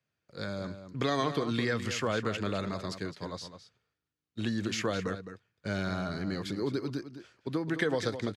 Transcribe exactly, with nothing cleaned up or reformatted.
Eh, bland annat då Lev Schreiber, som jag lärde mig att han ska uttalas. Liv Schreiber eh, är med också. Och, det, och, det, och då brukar det vara så att man